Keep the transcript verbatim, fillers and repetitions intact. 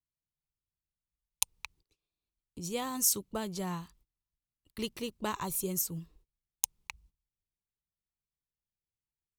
Via so kpa ja klik-klik kpa asienso.